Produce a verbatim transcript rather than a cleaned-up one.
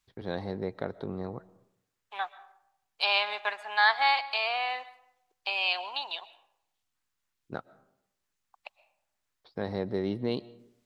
¿Personaje de Cartoon Network? No. Eh, mi personaje es eh, un niño. No. ¿Personaje de Disney?